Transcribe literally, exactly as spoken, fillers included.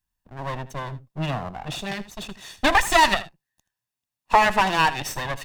related to, you know, that. Number seven. Horrifying, obviously.